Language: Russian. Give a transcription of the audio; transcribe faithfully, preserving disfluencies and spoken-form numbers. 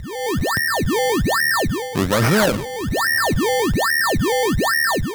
Уважаем!